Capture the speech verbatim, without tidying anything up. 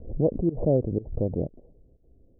What do you say to this project?